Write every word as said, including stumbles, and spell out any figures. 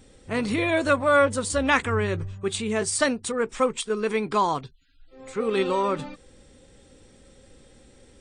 And hear the words of Sennacherib, which he has sent to reproach the living God. Truly, Lord,